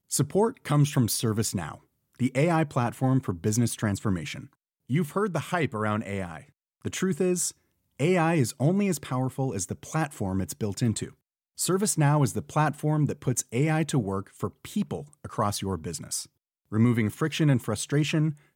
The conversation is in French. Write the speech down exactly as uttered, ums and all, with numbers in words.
Support comes from ServiceNow, the A I platform for business transformation. You've heard the hype around A I. The truth is, A I is only as powerful as the platform it's built into. ServiceNow is the platform that puts A I to work for people across your business, removing friction and frustration,